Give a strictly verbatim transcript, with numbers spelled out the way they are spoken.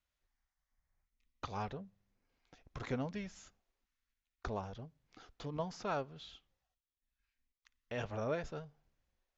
Claro, porque eu não disse. Claro, tu não sabes. É a verdade essa.